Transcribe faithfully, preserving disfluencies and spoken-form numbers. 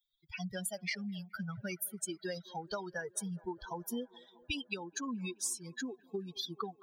谭德赛的声明可能会刺激对猴痘的进一步投资，并有助于协助呼吁提供